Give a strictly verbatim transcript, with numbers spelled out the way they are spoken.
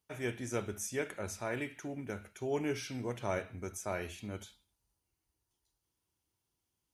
Daher wird dieser Bezirk als Heiligtum der chthonischen Gottheiten bezeichnet.